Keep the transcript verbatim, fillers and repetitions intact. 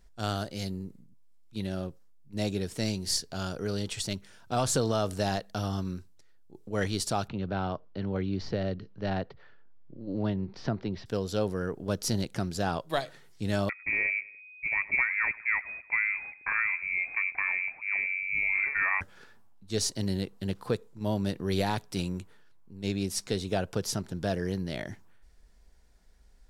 uh, in, you know, negative things. Uh, really interesting. I also love that um, where he's talking about and where you said that when something spills over, what's in it comes out. Right. You know. Just in a, in a quick moment reacting, maybe it's because you got to put something better in there.